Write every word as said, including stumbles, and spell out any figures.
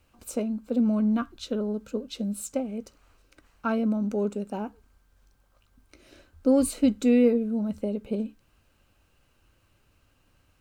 opting for a more natural approach instead, I am on board with that. Those who do aromatherapy